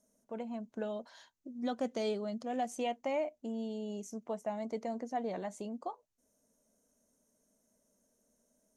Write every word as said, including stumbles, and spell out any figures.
Por ejemplo, lo que te digo, entro a las siete y supuestamente tengo que salir a las cinco.